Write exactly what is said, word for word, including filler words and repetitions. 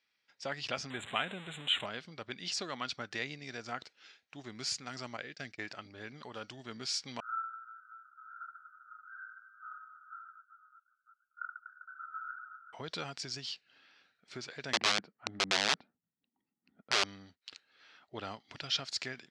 Sage ich, lassen wir es beide ein bisschen schweifen. Da bin ich sogar manchmal derjenige, der sagt: „Du, wir müssten langsam mal Elterngeld anmelden“ oder „Du, wir müssten mal“ Heute hat sie sich fürs Elterngeld angemeldet, ähm, oder Mutterschaftsgeld.